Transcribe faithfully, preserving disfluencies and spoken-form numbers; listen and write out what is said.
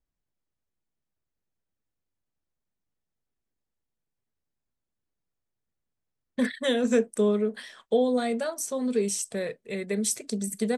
Evet, doğru. O olaydan sonra işte e, demiştik ki biz gidemeyiz.